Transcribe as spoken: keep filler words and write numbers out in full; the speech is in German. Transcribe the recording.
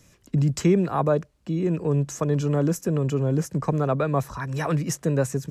in die Themenarbeit gehen und von den Journalistinnen und Journalisten kommen dann aber immer Fragen, ja, und wie ist denn das jetzt